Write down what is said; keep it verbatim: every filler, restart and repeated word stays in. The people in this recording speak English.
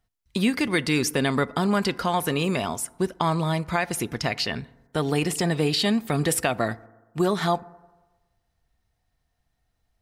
You could reduce the number of unwanted calls and emails with online privacy protection. The latest innovation from Discover will help